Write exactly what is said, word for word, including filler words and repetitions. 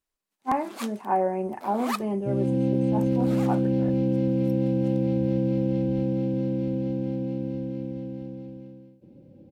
Prior to retiring, Alexander was a successful photographer.